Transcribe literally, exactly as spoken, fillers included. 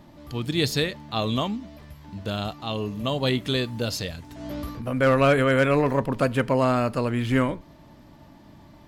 podria ser el nom del nou vehicle de SEAT. Vam veure, vam veure el reportatge per la televisió